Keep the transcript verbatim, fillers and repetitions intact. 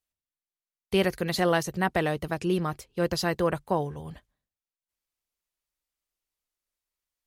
Tiedätkö ne sellaiset näpelöitävät limat, joita sai tuoda kouluun?